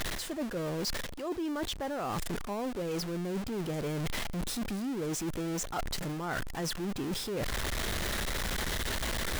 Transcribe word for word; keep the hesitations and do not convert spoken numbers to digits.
As for the girls, you'll be much better off in all ways when they do get in, and keep you lazy things up to the mark, as we do here.